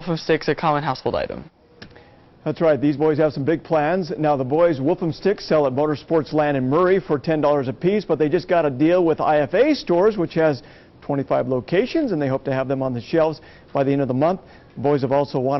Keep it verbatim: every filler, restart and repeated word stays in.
Wolfram Sticks are a common household item. That's right. These boys have some big plans. Now, the boys' Wolfram Sticks sell at Motorsports Land in Murray for ten dollars a piece, but they just got a deal with I F A Stores, which has twenty-five locations, and they hope to have them on the shelves by the end of the month. The boys have also wanted